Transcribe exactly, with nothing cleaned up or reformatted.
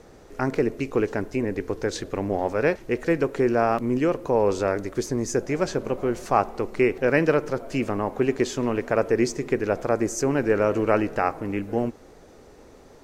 Anche le piccole cantine di potersi promuovere, e credo che la miglior cosa di questa iniziativa sia proprio il fatto che rendere attrattiva, no, quelle che sono le caratteristiche della tradizione e della ruralità, quindi il buon